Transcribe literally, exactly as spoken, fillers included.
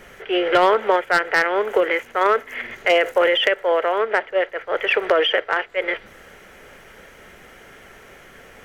گیلان، مازندران، گلستان بارش باران و تو ارتفاعاتشون بارش برف